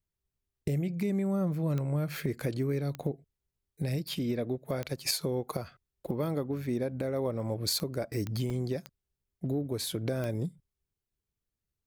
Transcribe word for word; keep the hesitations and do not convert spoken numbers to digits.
Emigga emiwanvu wano mu Afrika giwerako, naye Kiyira gukwata kisooka kubanga guviira ddala wano mu Busoga e Jinja, guugwo Sudaani,